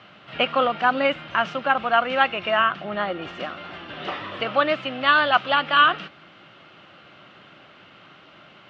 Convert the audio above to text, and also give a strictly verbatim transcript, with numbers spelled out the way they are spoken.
es colocarles azúcar por arriba, que queda una delicia. Se pone sin nada en la placa